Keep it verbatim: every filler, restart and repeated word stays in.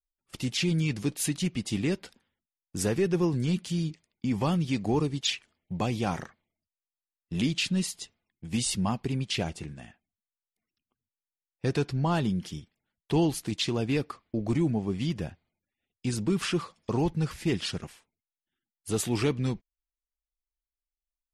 В течение двадцати пяти лет заведовал некий Иван Егорович Бояр. Личность весьма примечательная. Этот маленький, толстый человек угрюмого вида из бывших ротных фельдшеров за служебную